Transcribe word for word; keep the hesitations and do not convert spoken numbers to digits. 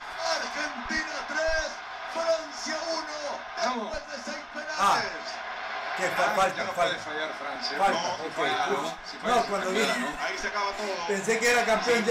Argentina tres, Francia uno, después de seis penales. Ah. ¿Qué falta? Falta, no puede fallar Francia. Falta, no, okay. Falla, no, si no cuando vi, ¿no? Ahí se acaba todo. Pensé que era campeón.